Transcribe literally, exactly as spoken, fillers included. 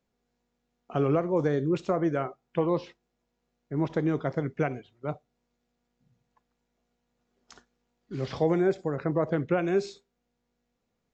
A lo largo de nuestra vida, todos hemos tenido que hacer planes, ¿verdad? Los jóvenes, por ejemplo, hacen planes